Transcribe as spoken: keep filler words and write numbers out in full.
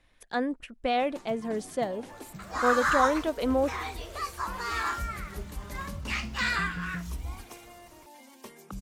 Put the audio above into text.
unprepared as herself for the torrent of emotions.